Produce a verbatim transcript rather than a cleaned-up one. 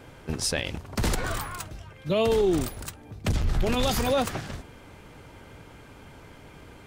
insane. Go. One on the left, on the left.